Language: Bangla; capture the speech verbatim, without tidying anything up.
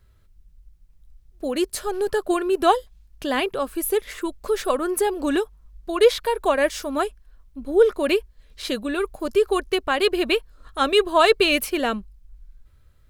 পরিচ্ছন্নতা কর্মী দল ক্লায়েন্ট অফিসের সূক্ষ্ম সরঞ্জামগুলো পরিষ্কার করার সময় ভুল করে সেগুলোর ক্ষতি করতে পারে ভেবে আমি ভয় পেয়েছিলাম।